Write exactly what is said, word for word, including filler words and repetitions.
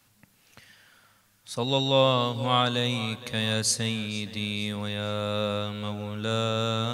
صلى الله عليك يا سيدي ويا مولاي